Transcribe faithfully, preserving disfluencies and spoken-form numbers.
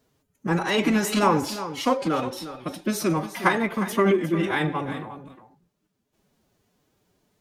Mein eigenes Land, Schottland, hat bisher noch keine Kontrolle über die Einwanderung.